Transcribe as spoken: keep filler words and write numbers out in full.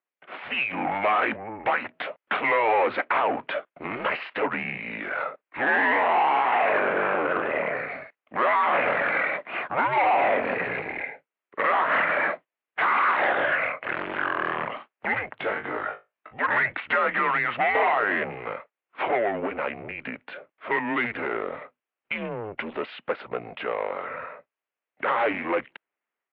Feel my bite. Claws out. Mastery. Blink Dagger. Blink Dagger is mine. For when I need it. For later. Into the specimen jar. I like